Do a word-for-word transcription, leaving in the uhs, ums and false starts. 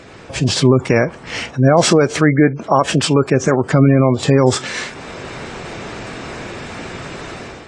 options to look at. And they also had three good options to look at that were coming in on the tails.